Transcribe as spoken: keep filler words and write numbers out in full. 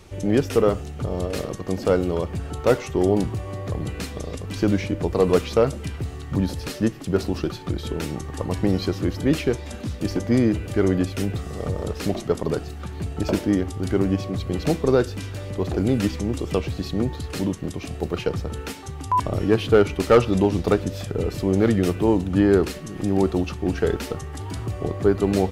инвестора потенциального так, что он там, в следующие полтора-два часа будет сидеть и тебя слушать. То есть он там, отменит все свои встречи, если ты первые десять минут смог себя продать. Если ты за первые десять минут себя не смог продать, то остальные десять минут, оставшиеся десять минут будут на то, чтобы попрощаться. Я считаю, что каждый должен тратить свою энергию на то, где у него это лучше получается. Вот, поэтому